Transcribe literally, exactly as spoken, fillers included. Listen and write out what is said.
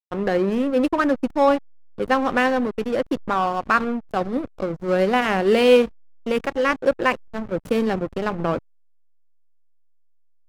món đấy nếu như không ăn được thì thôi. Thế xong họ mang ra một cái đĩa thịt bò băm sống, ở dưới là lê lê cắt lát ướp lạnh, xong ở trên là một cái lòng đỏ